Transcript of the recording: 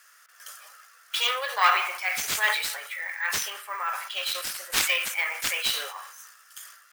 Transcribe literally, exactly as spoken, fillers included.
King would lobby the Texas legislature asking for modifications to the state's annexation laws.